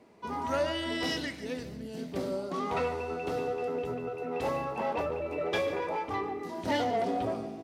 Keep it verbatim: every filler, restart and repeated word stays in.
Really gave me a buzz.